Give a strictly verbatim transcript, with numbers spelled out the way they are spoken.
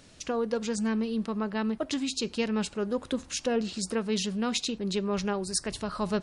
Pszczoły dobrze znamy i im pomagamy. Oczywiście kiermasz produktów pszczelich i zdrowej żywności. Będzie można uzyskać fachowe